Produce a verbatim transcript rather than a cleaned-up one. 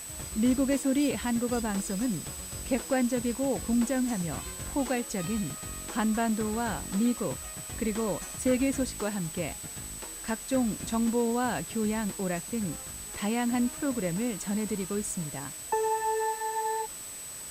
미국의 소리 한국어 방송은 객관적이고 공정하며 포괄적인 한반도와 미국 그리고 세계 소식과 함께 각종 정보와 교양, 오락 등 다양한 프로그램을 전해드리고 있습니다.